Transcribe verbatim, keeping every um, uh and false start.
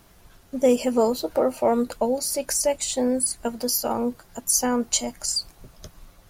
They have also performed all six sections of the song at sound checks.